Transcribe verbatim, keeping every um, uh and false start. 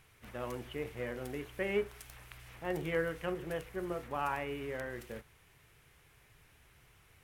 Don't you hear me speak? And here comes Mister McGuire to